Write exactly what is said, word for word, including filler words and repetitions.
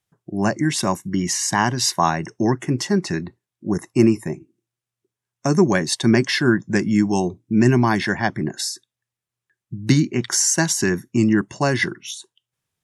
let yourself be satisfied or contented with anything. Other ways to make sure that you will minimize your happiness. Be excessive in your pleasures.